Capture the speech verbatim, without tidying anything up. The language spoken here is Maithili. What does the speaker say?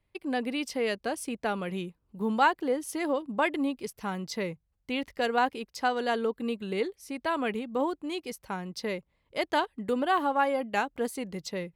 एक नगरी छै एतय सीतामढ़ी, घुमबाक लेल सेहो बड्ड नीक स्थान छै, तीर्थ करबाक इच्छा वला लोकनिक लेल सीतामढ़ी बहुत नीक स्थान छै, एतय डुमरा हवाई अड्डा प्रसिद्ध छै।